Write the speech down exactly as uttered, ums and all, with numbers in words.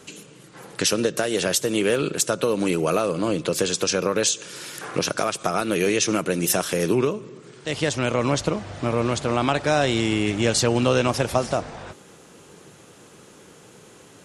que son detalles. A este nivel está todo muy igualado, ¿no? Entonces estos errores los acabas pagando y hoy es un aprendizaje duro. Es un error nuestro, un error nuestro en la marca y, y el segundo de no hacer falta.